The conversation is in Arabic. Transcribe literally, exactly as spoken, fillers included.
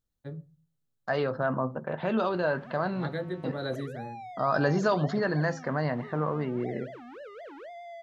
فاهم؟ ايوه فاهم قصدك، حلو قوي ده كمان. الحاجات دي بتبقى لذيذة يعني. اه لذيذه ومفيده للناس كمان، يعني حلو قوي.